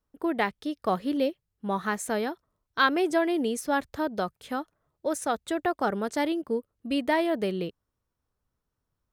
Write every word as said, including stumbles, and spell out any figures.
କୁ ଡାକି କହିଲେ, ମହାଶୟ, ଆମେ ଜଣେ ନିଃସ୍ଵାର୍ଥ ଦକ୍ଷ ଓ ସଚ୍ଚୋଟ କର୍ମଚାରୀଙ୍କୁ ବିଦାୟ ଦେଲେ ।